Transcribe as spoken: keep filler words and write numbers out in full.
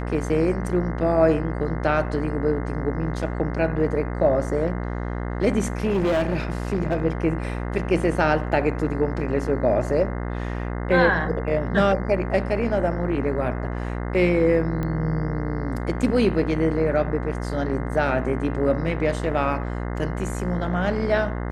che se entri un po' in contatto, dico, poi ti incominci a comprare due o tre cose, le descrivi a raffica perché, perché si salta che tu ti compri le sue cose. E, Ah, eh, no, è, cari- è carino da morire, guarda. Ehm, E, tipo gli puoi chiedere le robe personalizzate, tipo a me piaceva tantissimo una maglia